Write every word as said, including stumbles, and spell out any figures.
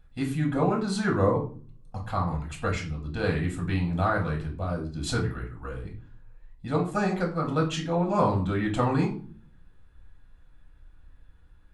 If you go into zero, a common expression of the day for being annihilated by the disintegrator ray, you don't think I'm going to let you go alone, do you, Tony?